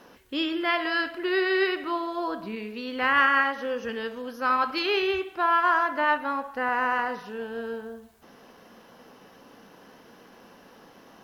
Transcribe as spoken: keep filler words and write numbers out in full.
Il est le plus beau du village, je ne vous en dis pas davantage.